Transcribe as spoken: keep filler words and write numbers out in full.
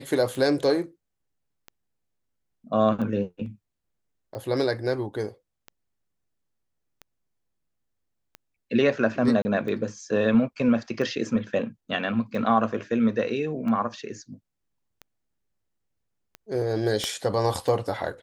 في الافلام طيب. اه ليه؟ افلام الاجنبي وكده. ليا في الافلام ليه؟ الاجنبي، بس ممكن ما افتكرش اسم الفيلم. يعني انا ممكن اعرف الفيلم ده ايه وما اعرفش اسمه. آه ماشي، طب انا اخترت حاجه.